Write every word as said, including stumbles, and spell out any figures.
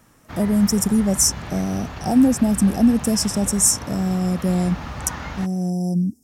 R B M T drie wat uh, anders maakt dan die andere tests is dat het uh, de uh,